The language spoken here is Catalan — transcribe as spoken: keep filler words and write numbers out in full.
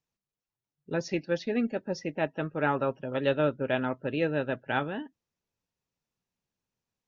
La situació d'incapacitat temporal del treballador durant el període de prova